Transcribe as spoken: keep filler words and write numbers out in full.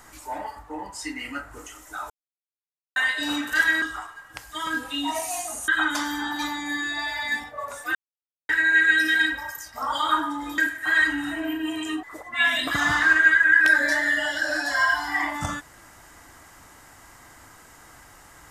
कौन कौन सी नेमत को झुटलाओ।